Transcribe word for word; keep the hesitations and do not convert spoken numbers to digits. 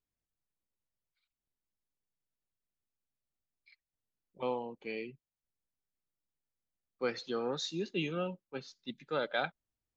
Ok, pues yo sí desayuno, pues típico de acá.